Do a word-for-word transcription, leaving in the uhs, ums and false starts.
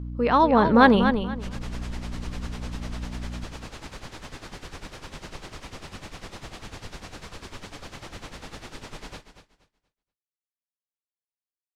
We all we want all money. Want money.